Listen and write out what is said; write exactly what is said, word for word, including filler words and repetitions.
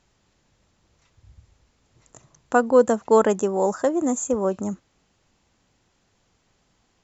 погода в городе волхове на сегодня